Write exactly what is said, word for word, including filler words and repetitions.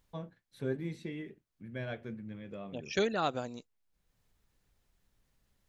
Ama söylediğin şeyi merakla dinlemeye devam Ya ediyorum. şöyle abi hani